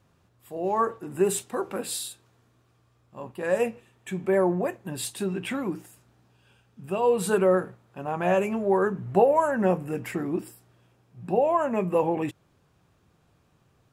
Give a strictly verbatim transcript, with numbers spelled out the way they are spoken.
for this purpose, okay, to bear witness to the truth. Those that are, and I'm adding a word, born of the truth, born of the Holy Spirit,